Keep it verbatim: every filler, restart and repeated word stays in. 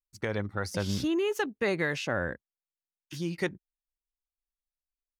good in person. He needs a bigger shirt. He could